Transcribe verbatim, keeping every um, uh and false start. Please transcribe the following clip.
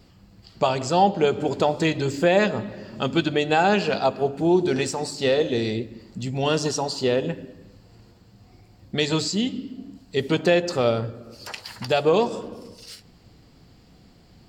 Par exemple, pour tenter de faire un peu de ménage à propos de l'essentiel et du moins essentiel, mais aussi, et peut-être d'abord,